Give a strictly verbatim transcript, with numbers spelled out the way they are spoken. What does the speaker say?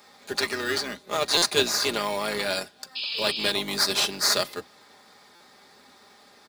Particular reason? Well, just because, you know, I, uh, like many musicians, suffer